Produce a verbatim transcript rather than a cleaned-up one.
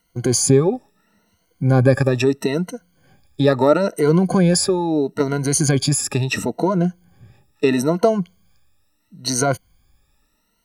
Aconteceu na década de oitenta, e agora eu não conheço, pelo menos esses artistas que a gente focou, né? Eles não estão desafiando